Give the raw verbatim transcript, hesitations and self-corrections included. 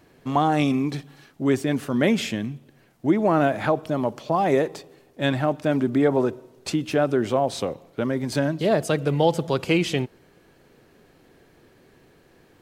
mind with information. We want to help them apply it and help them to be able to teach others also. Is that making sense? Yeah, it's like the multiplication.